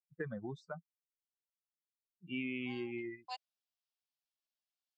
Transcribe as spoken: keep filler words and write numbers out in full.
Este me gusta. Mm, Y pues